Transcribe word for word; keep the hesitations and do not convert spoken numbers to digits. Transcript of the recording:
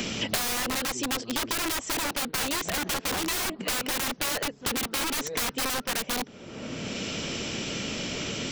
eh, nos decimos, yo quiero nacer en tal país, en tal familia, eh, que mis padres catieron, por ejemplo,